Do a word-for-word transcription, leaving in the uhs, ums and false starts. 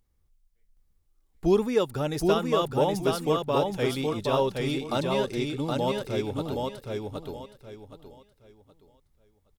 પૂર્વી અફઘાનિસ્તાનમાં બોમ્બ વિસ્ફોટ બાદ થયેલી ઈજાઓથી અન્ય એકનું મોત થયું હતું.